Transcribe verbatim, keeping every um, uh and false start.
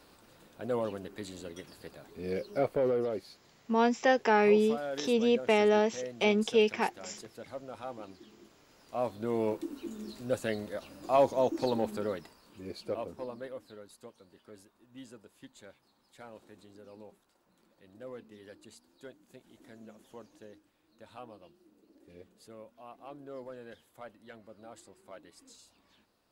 I know when the pigeons are getting fitter. Yeah, how far they race? Monster Curry, Kiddie Palace, N K Cuts. If they're having a hammer, I've no, nothing, I'll, I'll pull them off the road. Yeah, stop I'll them. pull them right off the road, stop them, because these are the future channel pigeons that are loft. And nowadays I just don't think you can afford to, to hammer them. Yeah. So uh, I'm not one of the fad, young bird national faddists.